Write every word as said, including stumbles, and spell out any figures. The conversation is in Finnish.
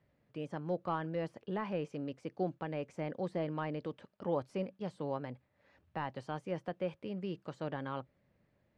Tiinsä mukaan myös läheisimmiksi kumppaneikseen usein mainitut Ruotsin ja Suomen. Päätös asiasta tehtiin viikko sodan alkuun.